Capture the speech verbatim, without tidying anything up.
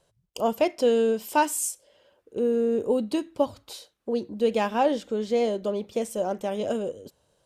En fait, heu, face, heu, aux deux portes, oui, de garage que j'ai, heu, dans mes pièces, heu, intérieures, heu